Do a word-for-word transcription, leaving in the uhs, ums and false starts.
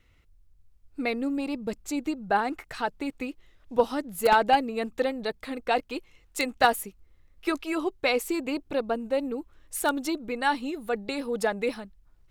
ਮੈਨੂੰ ਮੇਰੇ ਬੱਚੇ ਦੇ ਬੈਂਕ ਖਾਤੇ 'ਤੇ ਬਹੁਤ ਜ਼ਿਆਦਾ ਨਿਯੰਤਰਣ ਰੱਖਣ ਕਰਕੇ ਚਿੰਤਾ ਸੀ ਕਿਉਂਕਿ ਉਹ ਪੈਸੇ ਦੇ ਪ੍ਰਬੰਧਨ ਨੂੰ ਸਮਝੇ ਬਿਨਾਂ ਹੀ ਵੱਡੇ ਹੋ ਜਾਂਦੇ ਹਨ।